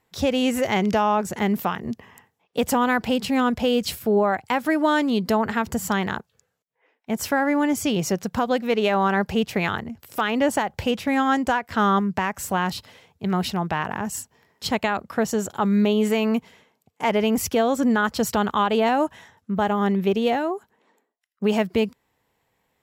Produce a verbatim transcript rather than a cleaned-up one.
kitties and dogs and fun. It's on our Patreon page for everyone. You don't have to sign up. It's for everyone to see. So it's a public video on our Patreon. Find us at patreon.com backslash emotional badass. Check out Chris's amazing editing skills, not just on audio, but on video. We have big